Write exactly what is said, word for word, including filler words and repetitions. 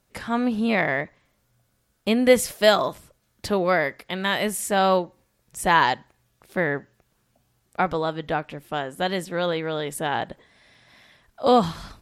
come here in this filth to work. And that is so sad for our beloved Doctor Fuzz. That is really, really sad. Oh,